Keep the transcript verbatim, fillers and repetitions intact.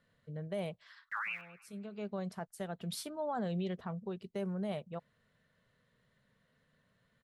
있는데 어, 진격의 거인 자체가 좀 심오한 의미를 담고 있기 때문에